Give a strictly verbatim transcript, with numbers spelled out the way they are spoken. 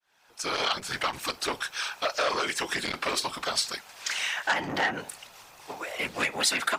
Uh, Anthony Bamford took, uh, although he took it in a personal capacity. And um, it was with